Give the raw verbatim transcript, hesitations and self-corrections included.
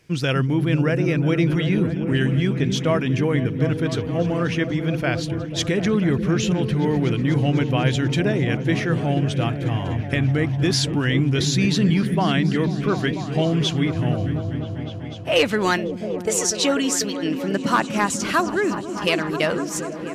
that are move-in ready and waiting for you, where you can start enjoying the benefits of homeownership even faster. Schedule your personal tour with a new home advisor today at Fisher Homes dot com and make this spring the season you find your perfect home sweet home. Hey everyone, this is Jody Sweeten from the podcast How Rude, Tanneritos.